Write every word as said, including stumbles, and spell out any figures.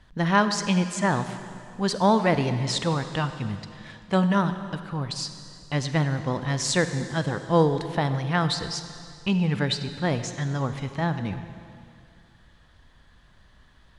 The house in itself was already an historic document, though not, of course, as venerable as certain other old family houses in University Place and Lower Fifth Avenue.